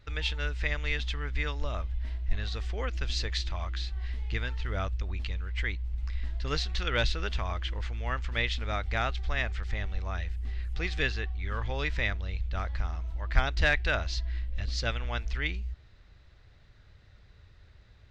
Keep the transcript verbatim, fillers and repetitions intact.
The mission of the family is to reveal love, and is the fourth of six talks given throughout the weekend retreat. To listen to the rest of the talks, or for more information about God's plan for family life, please visit your holy family dot com or contact us at seven one three,